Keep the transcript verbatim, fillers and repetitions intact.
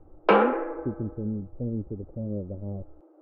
He continued, pointing to the corner of the house.